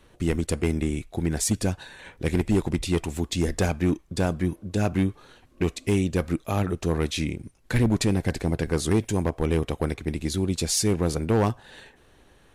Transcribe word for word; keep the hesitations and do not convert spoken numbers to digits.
pia mita bendi kumi na sita, lakini pia kupitia tovuti ya w w w dot a w r dot org. Karibu tena katika matangazo yetu ambapo leo tutakuwa na kipindi kizuri cha sera za ndoa.